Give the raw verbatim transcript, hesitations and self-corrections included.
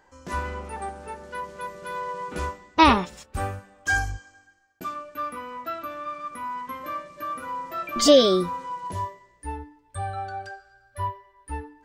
F G